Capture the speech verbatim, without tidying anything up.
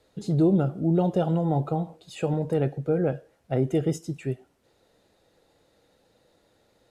Le petit dôme, ou lanternon manquant, qui surmontait la coupole, a été restitué.